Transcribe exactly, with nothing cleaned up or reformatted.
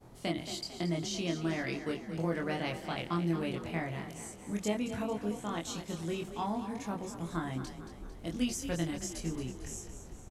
finished, and then she and Larry would board a red-eye flight on their way to paradise, where Debbie probably thought she could leave all her troubles behind, at least for the next two weeks.